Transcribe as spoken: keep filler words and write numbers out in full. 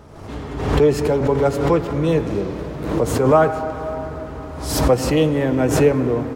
То есть, как бы Господь медлил посылать спасение на землю.